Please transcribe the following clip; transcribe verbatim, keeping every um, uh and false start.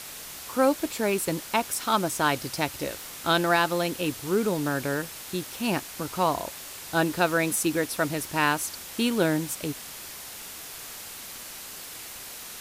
Crowe portrays an ex-homicide detective, unraveling a brutal murder he can't recall. Uncovering secrets from his past, he learns a